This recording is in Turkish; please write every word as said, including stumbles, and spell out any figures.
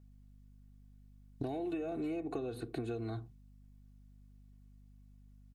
Ne oldu ya? Niye bu kadar sıktın canına?